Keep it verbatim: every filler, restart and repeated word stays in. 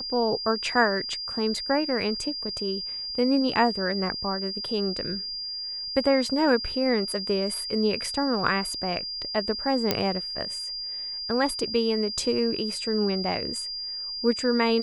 temple or church claims greater antiquity than any other in that part of the kingdom. But there is no appearance of this in the external aspect of the present edifice, unless it be in the two eastern windows, which remain